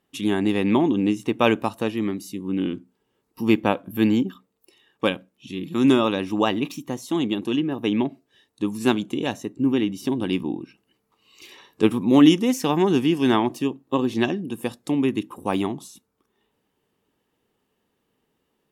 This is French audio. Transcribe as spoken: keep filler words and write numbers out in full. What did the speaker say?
il y a un événement, donc n'hésitez pas à le partager même si vous ne pouvez pas venir. Voilà, j'ai l'honneur, la joie, l'excitation et bientôt l'émerveillement de vous inviter à cette nouvelle édition dans les Vosges. Donc, bon, l'idée, c'est vraiment de vivre une aventure originale, de faire tomber des croyances,